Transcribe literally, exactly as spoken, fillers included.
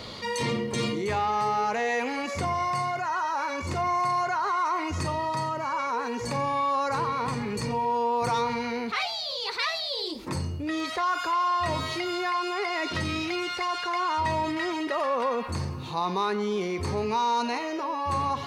야랭 소랑 소랑 소랑 소랑 소랑 하이 하이 미사카오 기양에 기타카오 민도 하마니 공안에 너